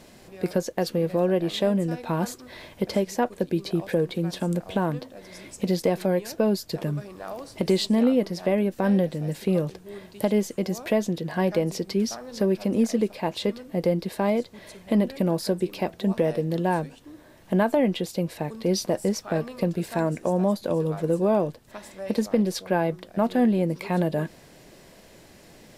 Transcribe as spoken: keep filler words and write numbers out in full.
because, as we have already shown in the past, it takes up the Bt proteins from the plant. It is therefore exposed to them. Additionally, it is very abundant in the field. That is, it is present in high densities, so we can easily catch it, identify it, and it can also be kept and bred in the lab. Another interesting fact is that this bug can be found almost all over the world. It has been described not only in Canada,